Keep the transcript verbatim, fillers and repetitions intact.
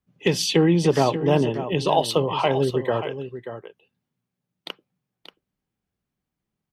His series His about series Lenin about is Lenin also is highly also regarded. Highly regarded.